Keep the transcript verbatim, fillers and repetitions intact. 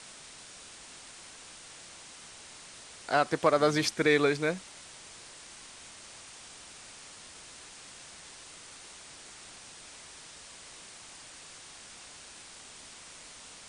A temporada das estrelas, né?